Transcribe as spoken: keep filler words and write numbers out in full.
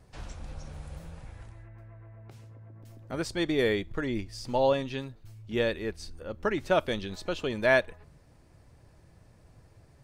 Now this may be a pretty small engine, yet it's a pretty tough engine, especially in that